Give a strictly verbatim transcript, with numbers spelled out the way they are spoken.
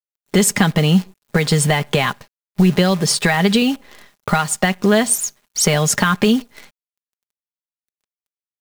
This company bridges that gap. We build the strategy, prospect lists, sales copy,